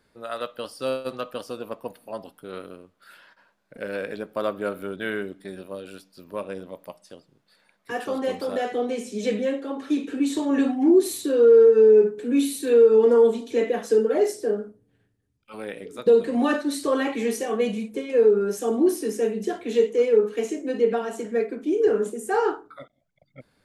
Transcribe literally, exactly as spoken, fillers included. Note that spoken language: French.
à la personne, la personne elle va comprendre que euh, elle n'est pas la bienvenue, qu'elle va juste boire et elle va partir. Quelque chose Attendez, comme attendez, ça. attendez. Si j'ai bien compris, plus on le mousse, euh, plus euh, on a envie que la personne reste. Oui, Donc exactement. moi, tout ce temps-là que je servais du thé euh, sans mousse, ça veut dire que j'étais euh, pressée de me débarrasser de ma copine, c'est ça?